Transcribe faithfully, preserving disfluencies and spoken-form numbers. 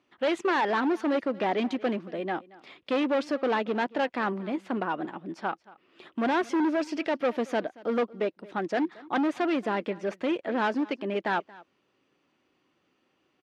र यसमा लामो समयको ग्यारेन्टी पनि हुँदैन, केही वर्षको लागि मात्र काम हुने सम्भावना हुन्छ। मोनास युनिभर्सिटीका प्रोफेसर लुकबेक भन्छन्, अन्य सबै जागिर जस्तै राजनीतिक नेता